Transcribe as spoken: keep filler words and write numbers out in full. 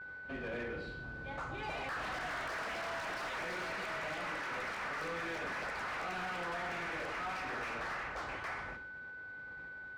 Davis. Yes. Yeah. It really is. I don't know how long you get a copy of this.